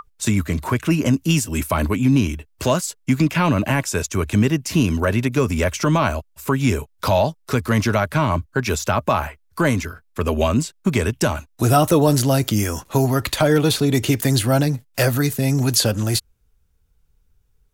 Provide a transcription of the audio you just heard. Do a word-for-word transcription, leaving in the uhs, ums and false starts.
so you can quickly and easily find what you need. Plus, you can count on access to a committed team ready to go the extra mile for you. Call, click Grainger dot com, or just stop by. Grainger, for the ones who get it done. Without the ones like you, who work tirelessly to keep things running, everything would suddenly